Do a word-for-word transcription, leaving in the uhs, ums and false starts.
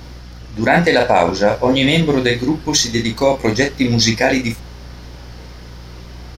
Durante la pausa, ogni membro del gruppo si dedicò a progetti musicali differenti.